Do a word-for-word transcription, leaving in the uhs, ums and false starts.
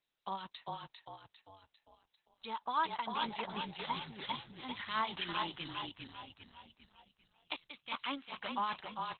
Ort, Ort, Ort, Ort, Ort. Der Ort, an dem wir uns treffen, zentral gelegen. Es ist der einzige Ort, Ort,